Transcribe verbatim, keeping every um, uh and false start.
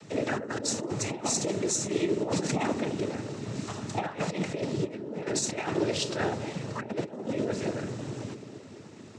established